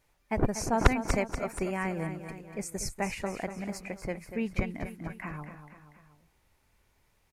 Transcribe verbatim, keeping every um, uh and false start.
At the southern tip of the island is the Special Administrative Region of Macau.